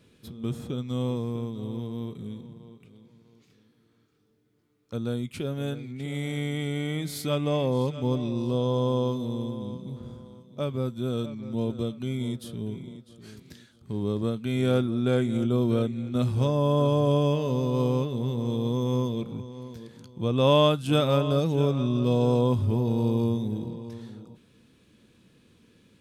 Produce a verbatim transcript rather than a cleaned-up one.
بفنائك عليك مني سلام الله أبدا وبقيت وبقي الليل والنهار ولا جعله الله